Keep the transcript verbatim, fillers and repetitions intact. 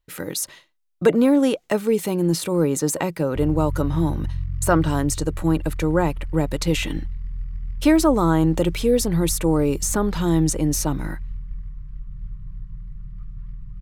but nearly everything in the stories is echoed in Welcome Home, sometimes to the point of direct repetition. Here's a line that appears in her story Sometimes in Summer.